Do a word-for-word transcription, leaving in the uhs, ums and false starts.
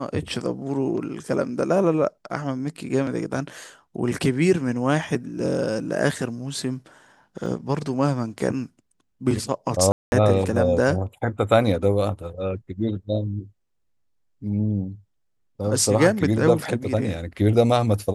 اتش دبور والكلام ده. لا لا لا، احمد مكي جامد يا جدعان. والكبير من واحد ل... لاخر موسم، آه، برضو مهما كان بيسقط اه ساعات لا، الكلام ده ده. ده في حتة تانية، ده بقى ده, ده الكبير ده. مم. ده بس بصراحة جامد الكبير ده قوي في حتة الكبير تانية، يعني. يعني الكبير ده مهما اتفرجت